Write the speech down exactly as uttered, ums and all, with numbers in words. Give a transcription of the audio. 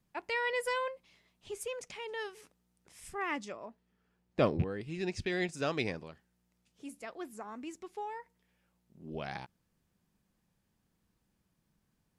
out there on his own, he seemed kind of fragile. Don't worry, he's an experienced zombie handler. He's dealt with zombies before? Wow.